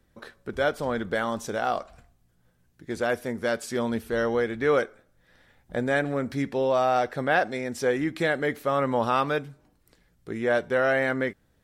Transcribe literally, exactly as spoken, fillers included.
But that's only to balance it out, because I think that's the only fair way to do it. And then when people uh, come at me and say, you can't make fun of Muhammad, but yet there I am making